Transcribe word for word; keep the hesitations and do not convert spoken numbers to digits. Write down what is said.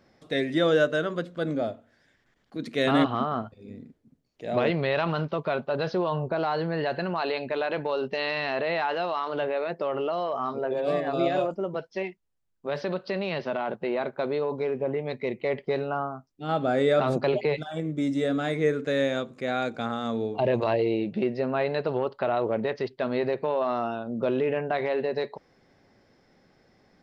Nostalgia हो जाता है ना बचपन का, कुछ कहने हाँ को हाँ। नहीं। क्या हो। भाई मेरा मन तो करता, जैसे वो अंकल आज मिल जाते हैं ना, माली अंकल, अरे बोलते हैं अरे आ जाओ आम लगे हुए हैं, तोड़ लो आम लगे हुए हैं। अभी यार मतलब बच्चे वैसे बच्चे नहीं है शरारते यार, कभी वो गिर गली में क्रिकेट खेलना हाँ भाई, अब सब अंकल के। ऑनलाइन बीजीएमआई खेलते हैं, अब क्या कहाँ वो। अरे भाई बीजेएमआई ने तो बहुत खराब कर दिया सिस्टम। ये देखो अ, गली डंडा खेलते थे,